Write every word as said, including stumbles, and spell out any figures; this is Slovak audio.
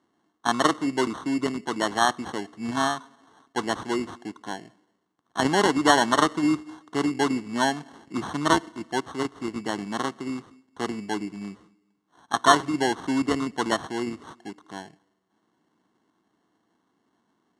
a mŕtvi boli súdení podľa zápisov v knihách, podľa svojich skutkov. Aj more vydalo mŕtvych, ktorí boli v ňom, i smrť, i podsvetie vydali mŕtvych, ktorí boli v nich. A každý bol súdený podľa svojich skutkov.